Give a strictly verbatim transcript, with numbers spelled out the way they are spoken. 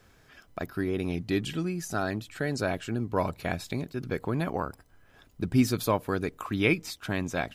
by creating a digitally signed transaction and broadcasting it to the Bitcoin network. The piece of software that creates transactions